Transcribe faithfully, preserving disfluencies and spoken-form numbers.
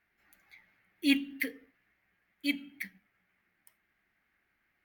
Ith, ith.